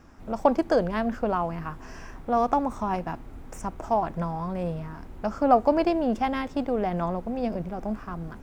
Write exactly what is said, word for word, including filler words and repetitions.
แล้วคนที่ตื่นง่ายมันคือเราไงคะเราก็ต้องมาคอยแบบซัพพอร์ตน้องอะไรอย่างเงี้ยแล้วคือเราก็ไม่ได้มีแค่หน้าที่ดูแลน้องเราก็มีอย่างอื่นที่เราต้องทำอ่ะ